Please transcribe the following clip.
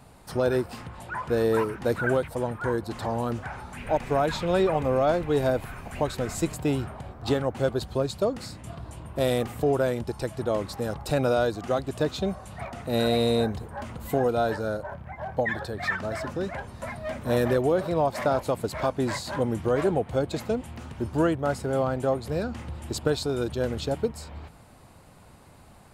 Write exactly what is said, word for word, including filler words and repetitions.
Athletic, they, they can work for long periods of time. Operationally on the road we have approximately sixty general purpose police dogs and fourteen detector dogs. Now ten of those are drug detection and four of those are bomb detection basically. And their working life starts off as puppies when we breed them or purchase them. We breed most of our own dogs now, especially the German Shepherds.